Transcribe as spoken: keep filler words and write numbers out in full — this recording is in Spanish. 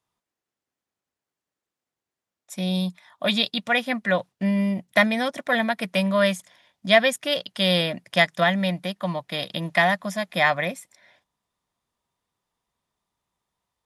Sí. Oye, y por ejemplo, mm, también otro problema que tengo es, ya ves que que que actualmente como que en cada cosa que abres